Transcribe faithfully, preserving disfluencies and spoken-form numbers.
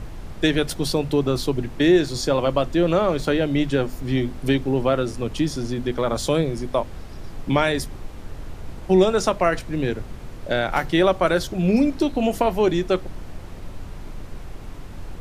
teve a discussão toda sobre peso, se ela vai bater ou não. Isso aí a mídia veiculou várias notícias e declarações e tal. Mas, pulando essa parte primeiro, é, a Kayla aparece muito como favorita